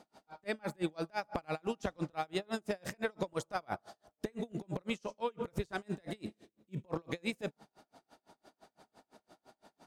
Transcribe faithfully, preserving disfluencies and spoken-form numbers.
a temas de igualdad, para la lucha contra la violencia de género como estaba. Tengo un compromiso hoy precisamente aquí y por lo que dice